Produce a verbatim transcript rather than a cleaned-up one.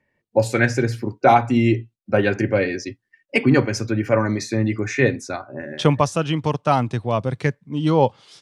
possono essere sfruttati dagli altri paesi. E quindi ho pensato di fare una missione di coscienza. Eh. C'è un passaggio importante qua, perché io